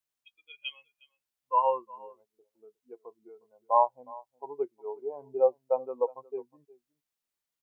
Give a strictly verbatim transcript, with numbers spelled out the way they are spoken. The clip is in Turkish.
İşte de hemen daha hızlı yemek yapabiliyorum. Yani daha hem tadı da güzel oluyor hem biraz ben de lapa sevdiğim